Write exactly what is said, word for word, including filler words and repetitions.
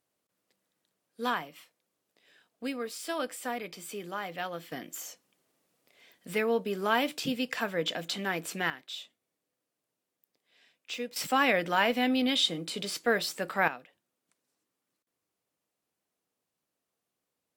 Live. We were so excited to see live elephants. There will be live T V coverage of tonight's match. Troops fired live ammunition to disperse the crowd.